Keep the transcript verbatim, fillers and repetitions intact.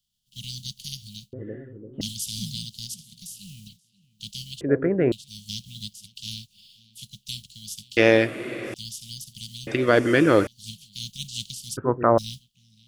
Independente. É. Tem vibe melhor. Se for pra lá.